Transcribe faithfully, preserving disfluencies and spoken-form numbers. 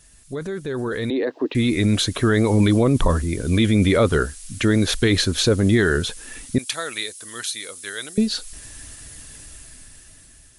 Whether there were any equity in securing only one party and leaving the other, during the space of seven years, entirely at the mercy of their enemies?